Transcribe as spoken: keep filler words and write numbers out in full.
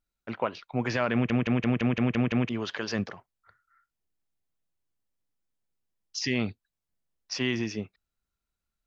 Tal cual, como que se abre mucho, mucho, mucho, mucho, mucho, mucho, mucho, mucho y busca el centro. Sí, sí, sí, sí.